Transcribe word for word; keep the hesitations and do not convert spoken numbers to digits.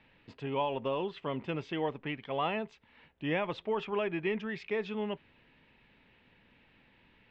To all of those from Tennessee Orthopedic Alliance. Do you have a sports-related injury scheduling?